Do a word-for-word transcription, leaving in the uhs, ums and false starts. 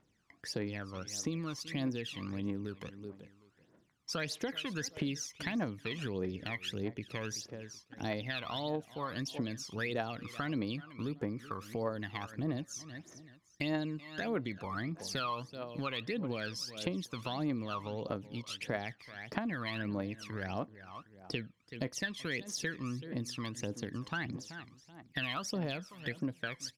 so you have a seamless transition when you loop it. So I structured this piece kind of visually, actually, because I had all four instruments laid out in front of me, looping for four and a half minutes, and that would be boring. So what I did was change the volume level of each track kind of randomly throughout to accentuate certain instruments at certain times. And I also have different effects